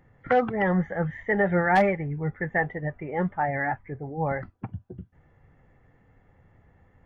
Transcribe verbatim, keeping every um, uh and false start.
Programs of cinevariety were presented at the Empire after the war.